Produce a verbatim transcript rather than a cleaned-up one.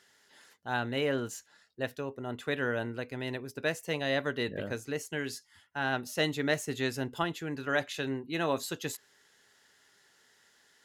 uh, mails left open on Twitter. And like, I mean, it was the best thing I ever did, yeah. because listeners um, send you messages and point you in the direction, you know, of such a